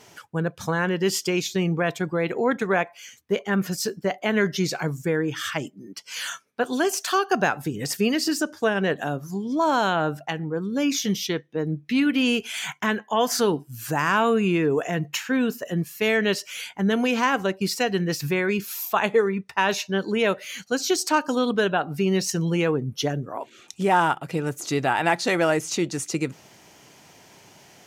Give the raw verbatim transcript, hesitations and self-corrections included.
When a planet is stationing retrograde or direct, the emphasis, the energies are very heightened. But let's talk about Venus. Venus is a planet of love and relationship and beauty and also value and truth and fairness. And then we have, like you said, in this very fiery, passionate Leo. Let's just talk a little bit about Venus and Leo in general. Yeah. Okay, let's do that. And actually I realized too, just to give